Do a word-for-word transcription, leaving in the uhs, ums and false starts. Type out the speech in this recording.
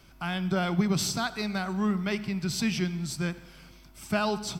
And uh, we were sat in that room making decisions that felt